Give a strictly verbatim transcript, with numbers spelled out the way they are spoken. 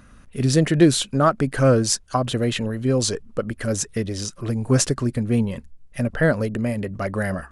It is introduced not because observation reveals it, but because it is linguistically convenient and apparently demanded by grammar.